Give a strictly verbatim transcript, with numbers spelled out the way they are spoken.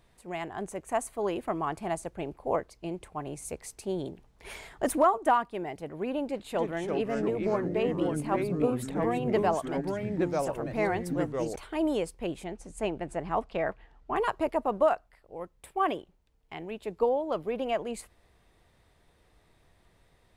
ran unsuccessfully for Montana Supreme Court in twenty sixteen. It's well documented reading to children, children even newborn even babies, newborn helps babies boost helps brain, boost development. brain development. So for parents with the tiniest patients at Saint Vincent Healthcare, why not pick up a book or twenty and reach a goal of reading at least